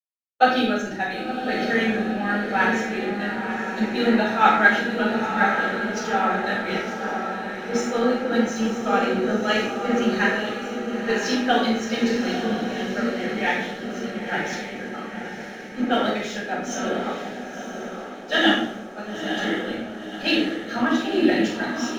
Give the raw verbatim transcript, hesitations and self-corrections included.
Bucky wasn't heavy, but carrying the warm, flax weight of him, and feeling the hot rush of Bucky's breath over his jaw with every exhale, was slowly filling Steve's body with a light, fizzy happiness that Steve felt instinctively from the inappropriate reaction to seeing a dark stranger home. He felt like a shook-up soda. "Dunno," Bucky said cheerfully. "Hey, how much can you bench press?"